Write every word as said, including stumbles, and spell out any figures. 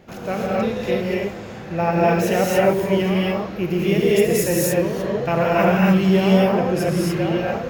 Tanto que la, la, se apropria y divide este cerebro para ampliar la posibilidad